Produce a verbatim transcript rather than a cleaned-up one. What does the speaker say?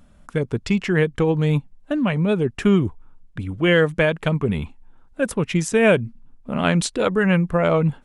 that the teacher had told me, and my mother too. Beware of bad company. That's what she said. But I'm stubborn and proud.